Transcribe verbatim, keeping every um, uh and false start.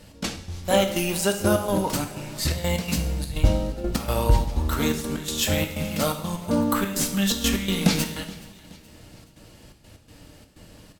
Night leaves a glow unchanging. Oh, Christmas tree, oh, Christmas tree.